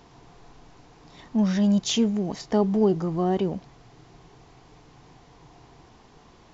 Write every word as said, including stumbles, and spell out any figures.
уже ничего с тобой говорю